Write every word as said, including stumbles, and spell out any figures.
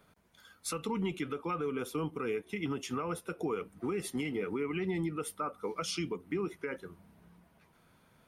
Сотрудники докладывали о своем проекте, и начиналось такое: выяснение, выявление недостатков, ошибок, белых пятен.